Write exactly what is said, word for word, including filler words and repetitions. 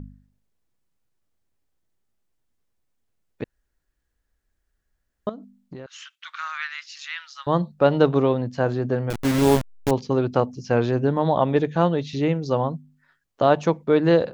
Ya sütlü kahveli içeceğim zaman ben de brownie tercih ederim. Ya, bu yoğun çikolatalı bir tatlı tercih ederim ama americano içeceğim zaman daha çok böyle